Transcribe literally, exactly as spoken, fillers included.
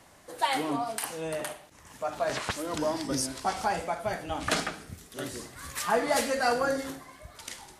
Back five. Back five, back five now. I will get a one.